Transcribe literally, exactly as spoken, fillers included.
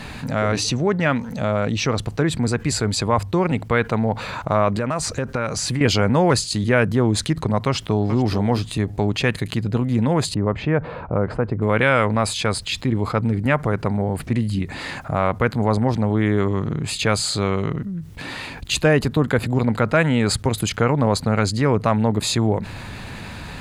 Сегодня, еще раз повторюсь, мы записываемся во вторник, поэтому для нас это свежая новость. Я делаю скидку на то, что вы уже можете получать какие-то другие новости. И вообще, кстати говоря, у нас сейчас четыре выходных дня, поэтому впереди. Поэтому, возможно, вы сейчас читаете только о фигурном катании, sports точка ru, новостной раздел, и там много всего.